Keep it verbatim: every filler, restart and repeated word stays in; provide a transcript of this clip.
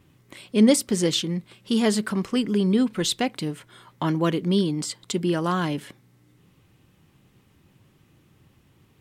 In this position, he has a completely new perspective on what it means to be alive.